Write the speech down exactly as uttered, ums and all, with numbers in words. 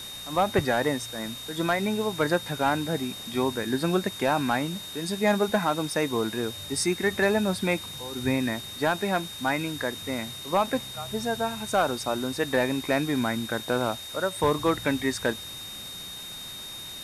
हम वहाँ पे जा रहे हैं इस टाइम। तो जो माइनिंग है वो बड़ा थकान भरी जॉब है। लुजंग बोलता क्या माइन? प्रिंस सुफियान बोलता हाँ तुम सही बोल रहे हो। जो सीक्रेट ट्रेल है उसमें एक और वेन है जहाँ पे हम माइनिंग करते हैं। तो वहाँ पे काफी ज्यादा हजारों सालों से ड्रैगन क्लैन भी माइन करता था और अब फोर गॉड कंट्रीज कर